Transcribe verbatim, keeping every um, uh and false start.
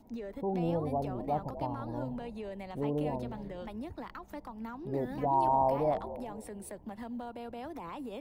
Dừa thích béo nên chỗ nào có cái món hương bơ dừa này là phải kêu cho bằng được. Mà nhất là ốc phải còn nóng nữa. Ngấm vô một cái là ốc giòn sừng sực mà thơm bơ béo béo đã dễ